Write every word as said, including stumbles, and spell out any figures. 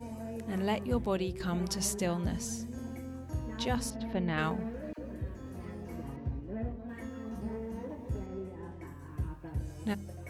and let your body come to stillness, just for now. Now